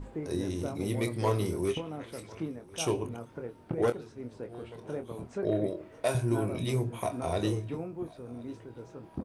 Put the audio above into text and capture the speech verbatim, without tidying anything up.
I, يجيب ماني وشغل وأهله ليهم حق عليه.